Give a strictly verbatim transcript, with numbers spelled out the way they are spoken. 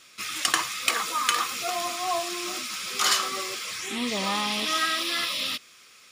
Ini guys.